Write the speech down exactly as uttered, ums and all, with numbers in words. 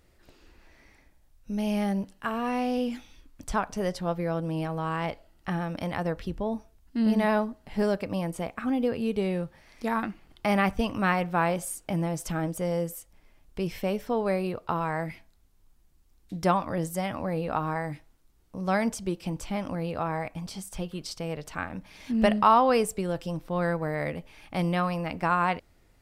Man, I talk to the twelve-year-old me a lot, um, and other people, mm. you know, who look at me and say, I want to do what you do. Yeah. And I think my advice in those times is be faithful where you are. Don't resent where you are. Learn to be content where you are, and just take each day at a time. Mm. But always be looking forward and knowing that God